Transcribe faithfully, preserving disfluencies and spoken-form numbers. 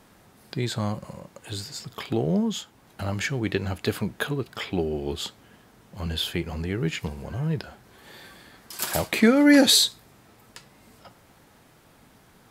These are, is this the claws? And I'm sure we didn't have different coloured claws on his feet on the original one either. How curious!